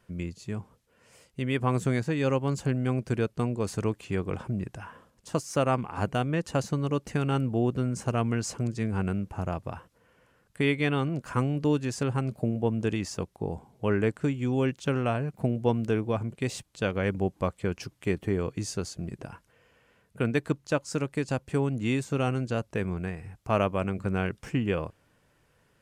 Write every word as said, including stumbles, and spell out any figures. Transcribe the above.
미지요. 이미 방송에서 여러 번 설명드렸던 것으로 기억을 합니다. 첫사람 아담의 자손으로 태어난 모든 사람을 상징하는 바라바. 그에게는 강도짓을 한 공범들이 있었고 원래 그 유월절 날 공범들과 함께 십자가에 못 박혀 죽게 되어 있었습니다. 그런데 급작스럽게 잡혀온 예수라는 자 때문에 바라바는 그날 풀려